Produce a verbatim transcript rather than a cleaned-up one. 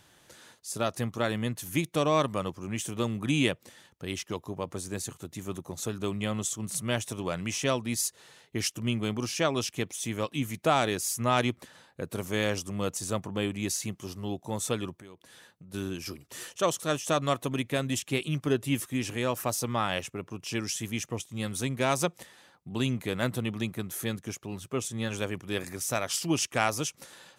Será temporariamente Viktor Orbán, o primeiro-ministro da Hungria, país que ocupa a presidência rotativa do Conselho da União no segundo semestre do ano. Michel disse este domingo em Bruxelas que é possível evitar esse cenário através de uma decisão por maioria simples no Conselho Europeu de junho. Já o secretário de Estado norte-americano diz que é imperativo que Israel faça mais para proteger os civis palestinianos em Gaza. Blinken, Antony Blinken defende que os palestinianos devem poder regressar às suas casas.